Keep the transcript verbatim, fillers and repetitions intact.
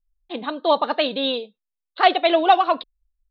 เห็นทำตัวปกติดีใครจะไปรู้แล้วว่าเขา